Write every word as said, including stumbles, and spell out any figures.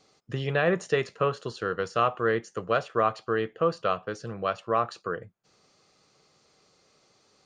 The United States Postal Service operates the West Roxbury Post Office in West Roxbury.